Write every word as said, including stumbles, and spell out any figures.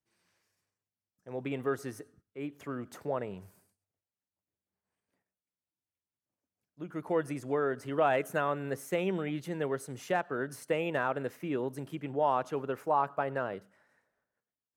And we'll be in verses eight through twenty. Luke records these words. He writes, "Now in the same region there were some shepherds staying out in the fields and keeping watch over their flock by night.